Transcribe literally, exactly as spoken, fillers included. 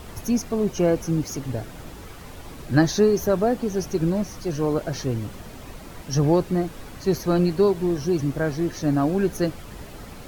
Здесь получается не всегда. На шее собаки застегнулся тяжелый ошейник. Животное, всю свою недолгую жизнь прожившее на улице,